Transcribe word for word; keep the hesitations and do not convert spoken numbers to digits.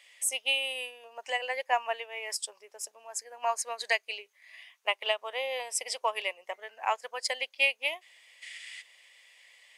ଆସିକି ମୋତେ ଲାଗିଲା ଯେ କାମବାଲି ଭାଇ ଆସିଛନ୍ତି ତ ସେଠୁ ମୁଁ ଆସିକି ତାଙ୍କୁ ମାଉସୀ ମାଉସୀ ଡାକିଲି ଡାକିଲା ପରେ ସେ କିଛି କହିଲେନି ତାପରେ ଆଉ ଥରେ ପଚାରିଲି କିଏ କିଏ